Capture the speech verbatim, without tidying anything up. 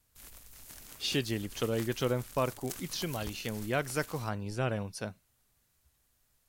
Siedzieli wczoraj wieczorem w parku i trzymali się jak zakochani za ręce.